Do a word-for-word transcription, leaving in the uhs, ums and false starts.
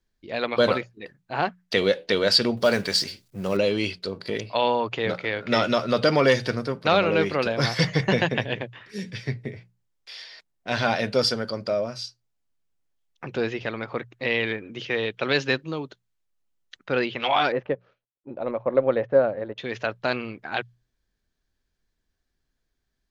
Y a lo mejor Bueno, dice, ajá, te voy a, te voy a hacer un paréntesis. No la he visto, ¿ok? oh, ok, No, ok, ok. no, no, no te molestes, no te, pero No, no no, la no he hay visto. problema. Ajá, entonces me contabas. Entonces dije, a lo mejor, eh, dije, tal vez Death Note, pero dije, no, es que a lo mejor le molesta el hecho de estar tan al